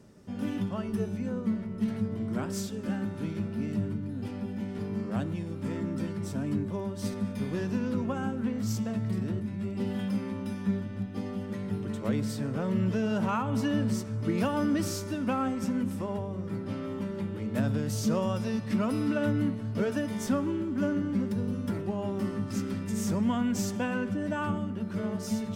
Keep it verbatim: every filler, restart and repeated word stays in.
Point of view, grass should begin. Brand new painted signpost with a well-respected name. But twice around the houses we all missed the rise and fall. We never saw the crumbling or the tumbling of the walls. Someone spelled it out across the